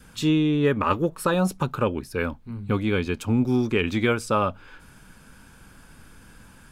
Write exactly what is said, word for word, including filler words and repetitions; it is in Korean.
지의 마곡 사이언스 파크라고 있어요. 음. 여기가 이제 전국의 엘지 계열사